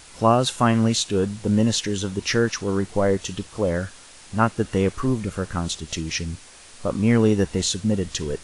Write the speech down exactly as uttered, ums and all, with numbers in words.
clause finally stood, the ministers of the church were required to declare, not that they approved of her constitution, but merely that they submitted to it.